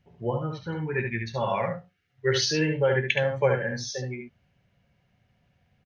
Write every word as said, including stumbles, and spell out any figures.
one of them with a guitar, were sitting by the campfire and singing.